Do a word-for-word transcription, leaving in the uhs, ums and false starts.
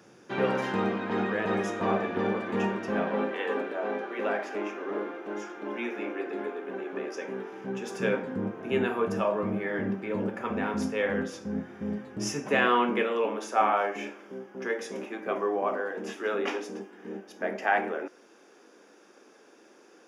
built a brand new spot in Newport Beach Hotel, and uh, the relaxation room was really, really, really, really amazing. Just to be in the hotel room here and to be able to come downstairs, sit down, get a little massage, drink some cucumber water, it's really just spectacular.